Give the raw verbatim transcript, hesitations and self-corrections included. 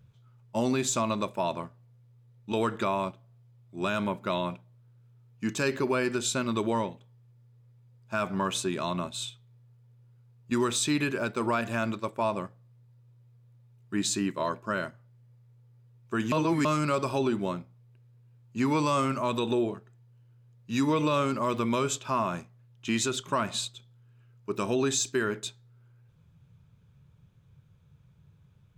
only Son of the Father, Lord God, Lamb of God, you take away the sin of the world. Have mercy on us. You are seated at the right hand of the Father. Receive our prayer. For you alone are the Holy One. You alone are the Lord. You alone are the Most High, Jesus Christ, with the Holy Spirit,